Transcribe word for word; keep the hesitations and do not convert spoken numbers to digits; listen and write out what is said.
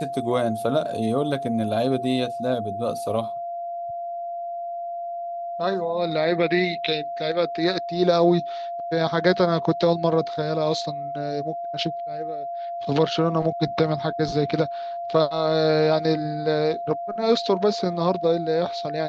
ست جوان، فلا يقول لك ان اللعيبه ديت لعبت بقى الصراحه. ايوه، آه، اللعيبه دي كانت لعيبه تقيله تقيلة قوي. في حاجات انا كنت اول مره اتخيلها اصلا، آه، ممكن اشوف لعيبه في برشلونه ممكن تعمل حاجه زي كده. ف يعني ال- ربنا يستر بس النهارده ايه اللي هيحصل يعني.